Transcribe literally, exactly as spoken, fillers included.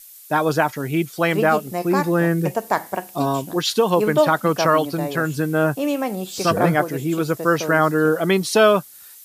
That was after he'd flamed out in Cleveland. Um, we're still hoping Taco Charlton turns into something after he was a first rounder. I mean, so